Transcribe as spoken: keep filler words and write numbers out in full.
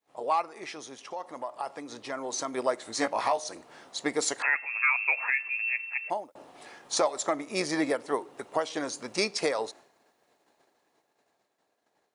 A lot of the issues he's talking about are things the General Assembly likes. For example, housing. Speaker Sakala. So it's going to be easy to get through. The question is the details.